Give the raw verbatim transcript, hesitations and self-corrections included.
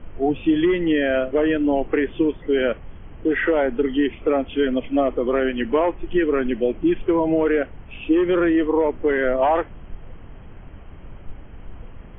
усиление военного присутствия США и других стран-членов НАТО в районе Балтики, в районе Балтийского моря, севера Европы, Арктики.